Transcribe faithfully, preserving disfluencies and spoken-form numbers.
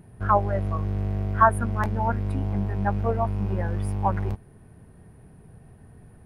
however, has a minority in the number of mayors on the